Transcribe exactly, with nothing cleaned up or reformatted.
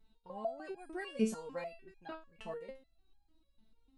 Oh, it were Brayley's all right, McNutt retorted.